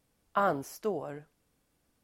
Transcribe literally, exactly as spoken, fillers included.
anstår